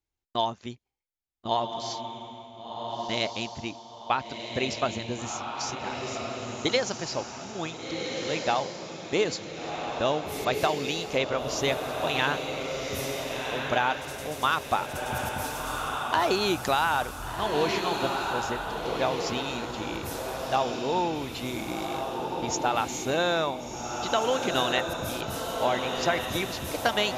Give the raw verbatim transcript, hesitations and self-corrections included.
nove novos, né, entre quatro, três fazendas e cinco cidades. Beleza, pessoal? Muito legal mesmo. Então, vai estar o link aí para você acompanhar, comprar o mapa. Aí, claro, não, hoje não vamos fazer tutorialzinho de download, instalação, de download não, né? E ordem dos arquivos, porque também